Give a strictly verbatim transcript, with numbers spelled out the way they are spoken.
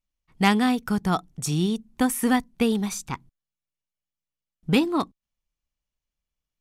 長いことじーっと座っていました。ベゴ